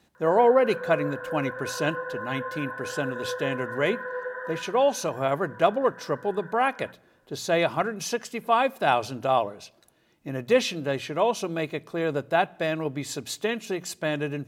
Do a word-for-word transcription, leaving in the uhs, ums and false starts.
They're already cutting the twenty percent to nineteen percent of the standard rate. They should also, however, double or triple the bracket to, say, one hundred sixty-five thousand dollars. In addition, they should also make it clear that that ban will be substantially expanded in